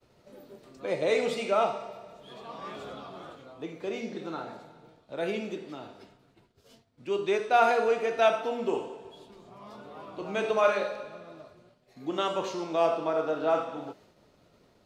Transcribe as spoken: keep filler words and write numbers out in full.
है ही उसी का, लेकिन करीम कितना है, रहीम कितना है। जो देता है वही कहता है अब तुम दो तो मैं तुम्हारे गुनाह बख्शूंगा, तुम्हारे दर्जात को